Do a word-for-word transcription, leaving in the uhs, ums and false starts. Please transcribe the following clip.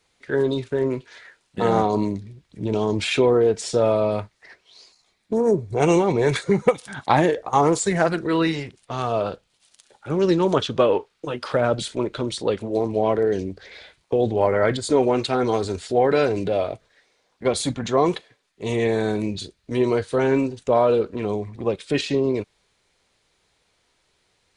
or anything. Yeah. Um, you know, I'm sure it's uh hmm, I don't know, man. I honestly haven't really uh I don't really know much about like crabs when it comes to like warm water and cold water. I just know one time I was in Florida and uh I got super drunk and me and my friend thought, of, you know, we like fishing